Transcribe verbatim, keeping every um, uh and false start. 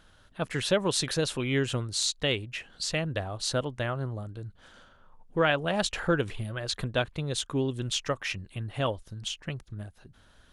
After several successful years on the stage, Sandow settled down in London, where I last heard of him as conducting a school of instruction in health and strength method.